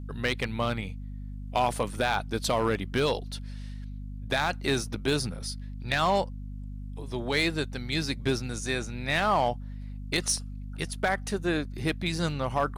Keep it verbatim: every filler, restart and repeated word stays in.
making money off of that that's already built. That is the business. Now, the way that the music business is now, it's it's back to the hippies and the hardcore